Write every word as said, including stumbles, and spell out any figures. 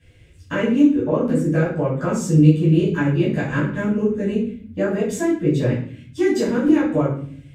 IVM पे और मजेदार पॉडकास्ट सुनने के लिए आईवीएम का ऐप डाउनलोड करें या वेबसाइट पे जाएं या जहां भी आप पॉड